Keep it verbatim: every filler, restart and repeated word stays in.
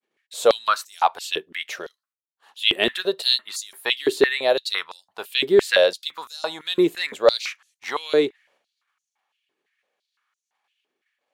so must the opposite be true. So you enter the tent, you see a figure sitting at a table. The figure says, people value many things, Rush. Joy,